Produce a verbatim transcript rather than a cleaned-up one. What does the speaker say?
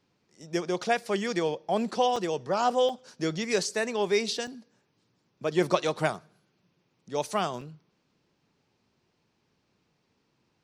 They'll, they'll clap for you, they'll encore, they'll bravo, they'll give you a standing ovation, but you've got your crown. Your frown